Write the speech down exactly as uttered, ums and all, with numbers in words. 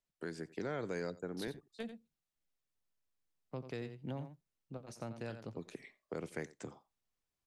Pensé que la verdad iba a ser menos. Sí. Ok, no, bastante alto. Ok, perfecto.